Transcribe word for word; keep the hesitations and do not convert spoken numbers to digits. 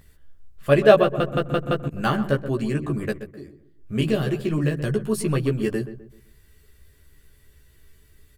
ஃபரிதாபாத் நான் தற்போது இருக்கும் இடத்துக்கு மிக அருகிலுள்ள தடுப்பூசி மையம் எது?